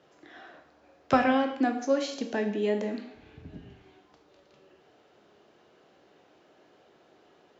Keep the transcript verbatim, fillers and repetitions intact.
Парад на площади Победы.